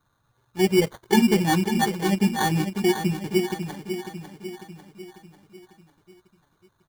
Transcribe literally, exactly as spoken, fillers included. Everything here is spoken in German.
Er wird umbenannt nach irgendeinem toten Christen.